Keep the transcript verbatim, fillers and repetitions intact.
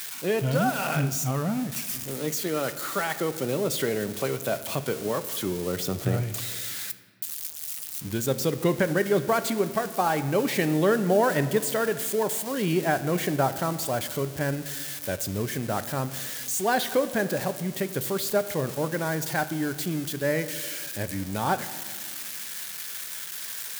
It does. All right. It makes me want to crack open Illustrator and play with that Puppet Warp tool or something. Right. This episode of CodePen Radio is brought to you in part by Notion. Learn more and get started for free at notion.com slash CodePen. That's notion.com slash CodePen to help you take the first step toward an organized, happier team today. Have you not?